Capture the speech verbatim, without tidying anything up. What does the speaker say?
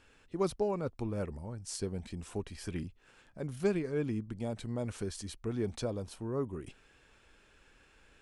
He was born at Palermo in seventeen forty-three and very early began to manifest his brilliant talents for roguery.